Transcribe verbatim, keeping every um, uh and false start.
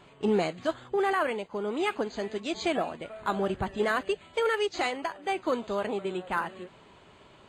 In mezzo una laurea in economia con centodieci lode, amori patinati e una vicenda dai contorni delicati.